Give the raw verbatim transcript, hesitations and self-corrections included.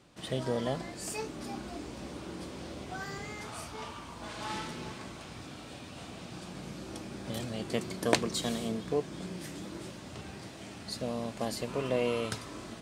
谁躲了？Ayan, may thirty-two volts siya na input. So, possible ay